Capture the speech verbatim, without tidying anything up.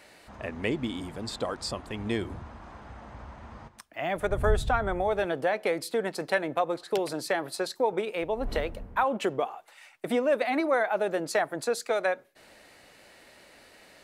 and maybe even start something new. And for the first time in more than a decade, students attending public schools in San Francisco will be able to take algebra. If you live anywhere other than San Francisco, that